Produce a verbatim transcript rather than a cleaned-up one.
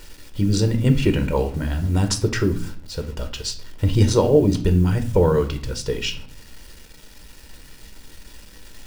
"He was an impudent old man, and that's the truth," said the Duchess, "and he has always been my thorough detestation."